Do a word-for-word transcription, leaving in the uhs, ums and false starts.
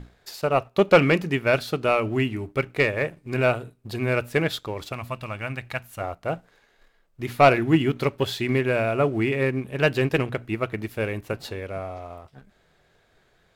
sarà totalmente diverso da Wii U, perché nella generazione scorsa hanno fatto la grande cazzata di fare il Wii U troppo simile alla Wii e, e la gente non capiva che differenza c'era.